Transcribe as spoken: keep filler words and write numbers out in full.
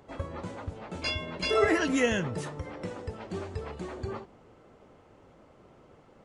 Brilliant!